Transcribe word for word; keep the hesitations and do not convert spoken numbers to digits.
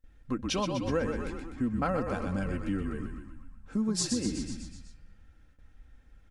But John Drake, who married that Mary Bury, who was he?